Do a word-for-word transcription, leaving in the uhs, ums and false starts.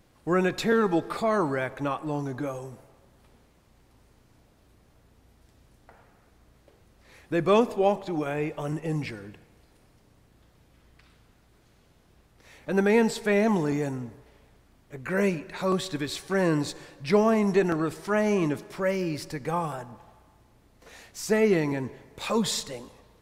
were in a terrible car wreck not long ago. They both walked away uninjured. And the man's family and a great host of his friends joined in a refrain of praise to God, saying and posting